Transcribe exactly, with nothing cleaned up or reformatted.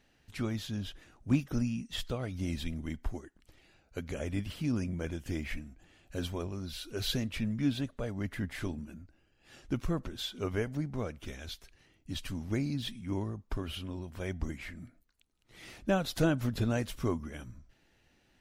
Joyce's weekly stargazing report, a guided healing meditation, as well as Ascension music by Richard Schulman. The purpose of every broadcast is to raise your personal vibration. Now it's time for tonight's program.